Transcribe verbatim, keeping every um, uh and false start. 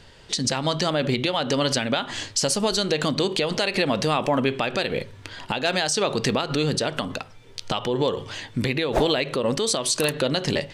जहाँ आम भिडियो माध्यम जाना शेष पर्यटन देखूँ क्यों तारीख में आपड़ भी पाइपर आगामी आसवाक दुई हजार टंका ता पूर्व वीडियो को लाइक करूँ सब्सक्राइब करना।